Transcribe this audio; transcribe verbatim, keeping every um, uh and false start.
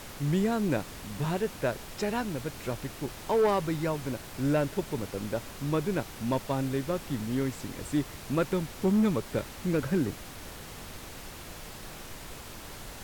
ꯃꯤꯌꯥꯝꯅ ꯚꯥꯔꯠꯇ ꯆꯔꯥꯡꯅꯕ ꯇ꯭ꯔꯥꯐꯤꯛꯄꯨ ꯑꯋꯥꯕ ꯌꯥꯎꯗꯅ ꯂꯥꯟꯊꯣꯛꯄ ꯃꯇꯝꯗ ꯃꯗꯨꯅ ꯃꯄꯥꯟ ꯂꯩꯕꯥꯛꯀꯤ ꯃꯤꯑꯣꯏꯁꯤꯡ ꯑꯁꯤ ꯃꯇꯝ ꯄꯨꯝꯅꯃꯛꯇ ꯉꯛꯍꯜꯂꯤ꯫